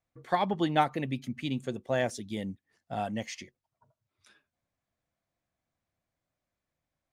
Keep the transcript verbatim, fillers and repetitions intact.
probably not going to be competing for the playoffs again uh, next year.